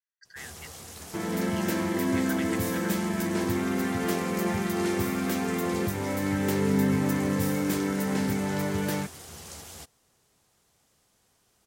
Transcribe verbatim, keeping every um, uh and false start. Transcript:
estoy haciendo.